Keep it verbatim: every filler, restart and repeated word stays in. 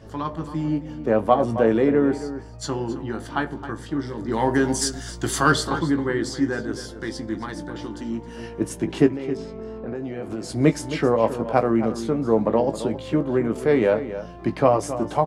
They have vasodilators, so you have hyperperfusion of the organs. The first organ where you see that is basically my specialty. It's the kidneys. And then you have this mixture of hepatorenal syndrome, but also acute renal failure, because the